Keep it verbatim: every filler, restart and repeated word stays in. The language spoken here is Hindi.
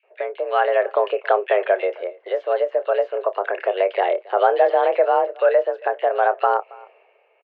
पेंटिंग वाले लड़कों की कंप्लेंट कर दी थी, जिस वजह से पुलिस उनको पकड़ कर लेके आई। अब अंदर जाने के बाद पुलिस इंस्पेक्टर मरप्पा